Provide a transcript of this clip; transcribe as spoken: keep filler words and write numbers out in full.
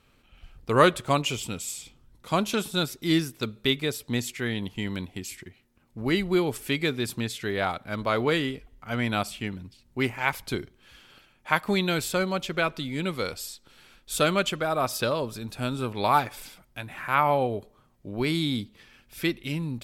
The road to consciousness. Consciousness is the biggest mystery in human history. We will figure this mystery out. And by we, I mean us humans. We have to. How can we know so much about the universe, so much about ourselves in terms of life and how we fit in